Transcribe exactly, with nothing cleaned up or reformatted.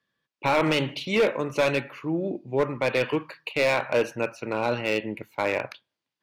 Parmentier und seine Crew wurden bei der Rückkehr als Nationalhelden gefeiert.